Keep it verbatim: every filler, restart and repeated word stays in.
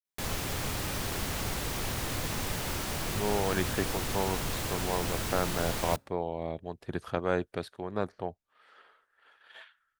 Non, elle est très contente, que ce soit moi ou ma femme, euh, par rapport à mon télétravail, parce qu'on a le temps.